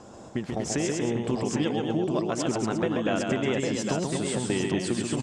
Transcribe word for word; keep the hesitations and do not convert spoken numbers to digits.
Les Français ont aujourd'hui recours à ce que l'on appelle la téléassistance. Ce sont des, des solutions